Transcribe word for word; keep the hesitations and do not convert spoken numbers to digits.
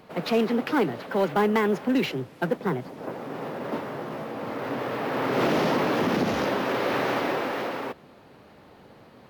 A change in the climate caused by man's pollution of the planet.